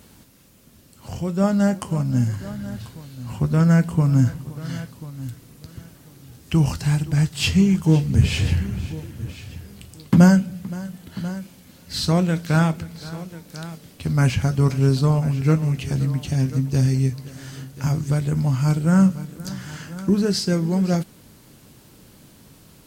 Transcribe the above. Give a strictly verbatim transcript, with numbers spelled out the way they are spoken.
خدا نکنه خدا نکنه دختر بچه‌ای گم بشه. من سال قبل که مشهد الرضا اونجا نوکری میکردیم دهه اول محرم، روز سوم رفت